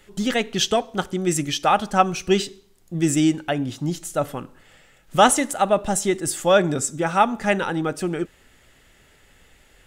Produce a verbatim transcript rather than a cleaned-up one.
direkt gestoppt, nachdem wir sie gestartet haben, sprich, wir sehen eigentlich nichts davon. Was jetzt aber passiert, ist Folgendes. Wir haben keine Animation mehr.